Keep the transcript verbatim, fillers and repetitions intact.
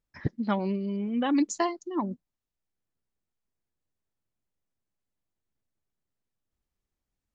Não, não dá muito certo, não.